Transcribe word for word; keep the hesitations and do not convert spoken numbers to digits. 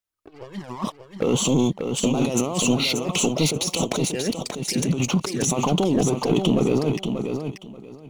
Euh, son, euh, son magasin, son shop, son concept store préféré, ce qui n'était pas du tout le cas il y a cinquante ans où en fait t'avais ton magasin avec ton magasin avec ton magasin.